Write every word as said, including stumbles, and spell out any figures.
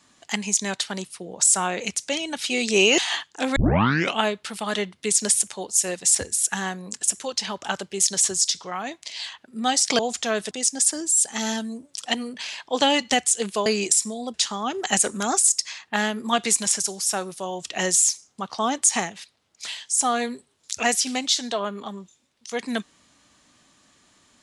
and he's now twenty-four. So it's been a few years. I provided business support services, um, support to help other businesses to grow, mostly evolved over businesses. Um, and although that's evolved smaller time, as it must, um, my business has also evolved as my clients have. So, as you mentioned, I'm, I'm written a